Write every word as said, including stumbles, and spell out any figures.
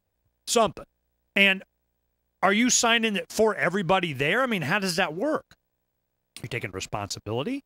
something. And are you signing it for everybody there? I mean, how does that work? You're taking responsibility.